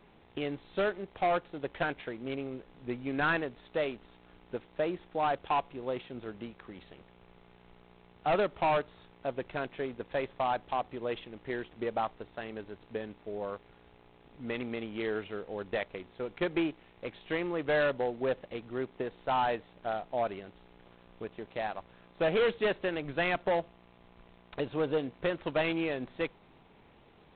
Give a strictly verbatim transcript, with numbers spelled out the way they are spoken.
In certain parts of the country, meaning the United States, the facefly populations are decreasing. Other parts of the country, the facefly population appears to be about the same as it's been for many, many years or, or decades. So it could be extremely variable with a group this size uh, audience with your cattle. So here's just an example. This was in Pennsylvania in